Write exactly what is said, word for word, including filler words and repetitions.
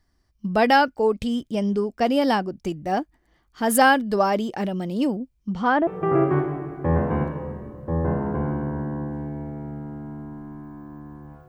ಬಡಾ ಕೋಠಿ ಎಂದು ಕರೆಯಲಾಗುತ್ತಿದ್ದ ಹಜಾರ್ ದ್ವಾರಿ ಅರಮನೆಯು ಭಾರತದ